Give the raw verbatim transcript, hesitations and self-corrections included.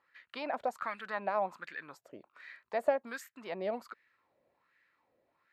gehen auf das Konto der Nahrungsmittelindustrie. Deshalb müssten die Ernährungs